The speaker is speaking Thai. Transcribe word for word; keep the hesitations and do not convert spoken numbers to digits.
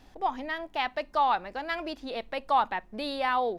ก็บอกให้นั่งแก๊ปไปก่อนมันก็นั่ง บี ที เอส ไปก่อนแบบเดียว